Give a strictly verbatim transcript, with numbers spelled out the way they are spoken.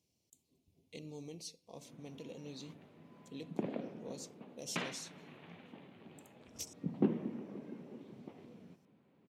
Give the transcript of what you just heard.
In moments of mental energy, Philip was restless.